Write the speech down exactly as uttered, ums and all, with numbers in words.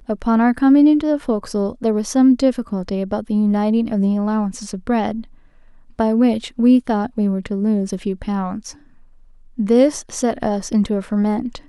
Upon our coming into the forecastle, there was some difficulty about the uniting of the allowances of bread, by which we thought we were to lose a few pounds. This set us into a ferment,